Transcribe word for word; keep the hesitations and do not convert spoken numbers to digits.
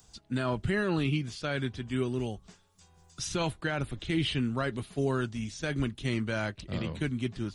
Now, apparently he decided to do a little self-gratification right before the segment came back, and Uh-oh. he couldn't get to his